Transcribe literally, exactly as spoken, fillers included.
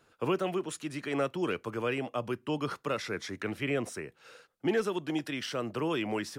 В этом выпуске «Дикой натуры» поговорим об итогах прошедшей конференции. Меня зовут Дмитрий Шандро, и мой